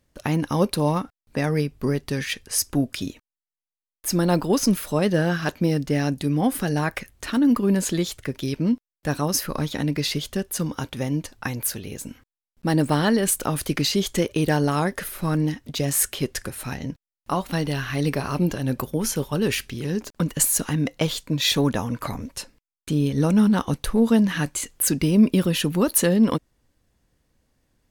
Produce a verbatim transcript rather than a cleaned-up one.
Ein Autor, very British spooky. Zu meiner großen Freude hat mir der Dumont Verlag tannengrünes Licht gegeben, daraus für euch eine Geschichte zum Advent einzulesen. Meine Wahl ist auf die Geschichte Ada Lark von Jess Kidd gefallen, auch weil der Heilige Abend eine große Rolle spielt und es zu einem echten Showdown kommt. Die Londoner Autorin hat zudem irische Wurzeln und